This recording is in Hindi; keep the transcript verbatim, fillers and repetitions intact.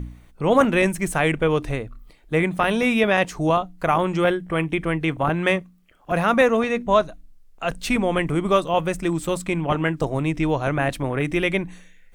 रोमन रेंस की साइड पे वो थे। लेकिन फाइनली ये मैच हुआ crown jewel twenty twenty one में, और यहाँ पे रोहित एक बहुत अच्छी मोमेंट हुई, बिकॉज ऑब्वियसली उसोस की इन्वॉल्वमेंट तो होनी थी, वो हर मैच में हो रही थी, लेकिन